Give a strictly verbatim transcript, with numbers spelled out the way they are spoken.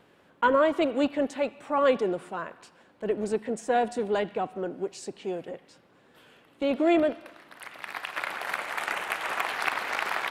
And I think we can take pride in the fact that it was a Conservative-led government which secured it. The agreement